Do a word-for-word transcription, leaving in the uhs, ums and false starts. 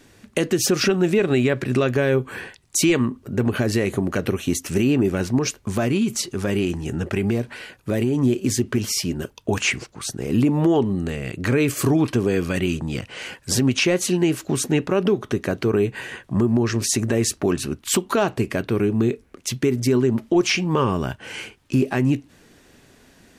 Это совершенно верно. Я предлагаю тем домохозяйкам, у которых есть время и возможность, варить варенье. Например, варенье из апельсина. Очень вкусное. Лимонное, грейпфрутовое варенье. Замечательные вкусные продукты, которые мы можем всегда использовать. Цукаты, которые мы теперь делаем очень мало. И они